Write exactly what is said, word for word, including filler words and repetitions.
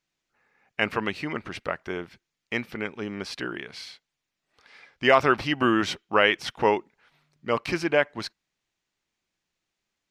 and from a human perspective, infinitely mysterious. The author of Hebrews writes, quote, Melchizedek was